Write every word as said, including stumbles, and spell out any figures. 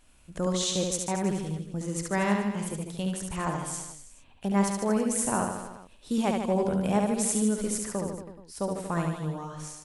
Those ships, everything was as grand as in a king's palace. And as for himself, he had gold on every seam of his coat, so fine he was.